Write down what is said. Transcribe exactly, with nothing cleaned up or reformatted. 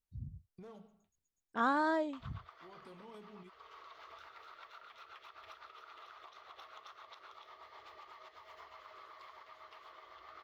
Não, Ai, o hotel não é bonito.